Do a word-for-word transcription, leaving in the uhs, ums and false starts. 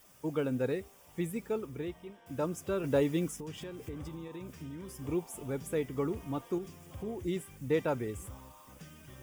ಅವುಗಳೆಂದರೆ physical break ಇನ್, dumpster diving, social engineering, news groups ವೆಬ್ಸೈಟ್ಗಳು ಮತ್ತು ಹೂ ಈಸ್ ಡೇಟಾಬೇಸ್.